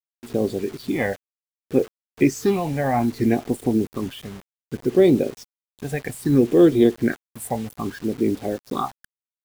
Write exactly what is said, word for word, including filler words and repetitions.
details of it here, but a single neuron cannot perform the function that the brain does. Just like a single bird here cannot perform the function of the entire flock.